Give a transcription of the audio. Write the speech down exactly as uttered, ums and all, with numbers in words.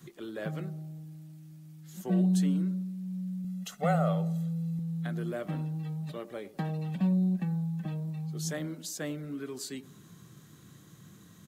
eleven, fourteen, twelve, and eleven. So I play. So same, same little sequence.